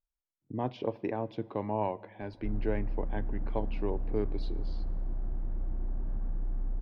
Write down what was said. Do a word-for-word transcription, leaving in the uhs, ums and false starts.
Much of the outer Camargue has been drained for agricultural purposes.